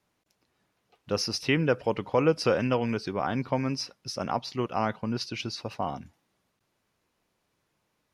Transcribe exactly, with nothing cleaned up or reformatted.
Das System der Protokolle zur Änderung des Übereinkommens ist ein absolut anachronistisches Verfahren.